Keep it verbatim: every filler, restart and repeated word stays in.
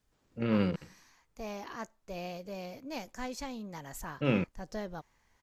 うん。であって、でね、会社員ならさ、うん。例えば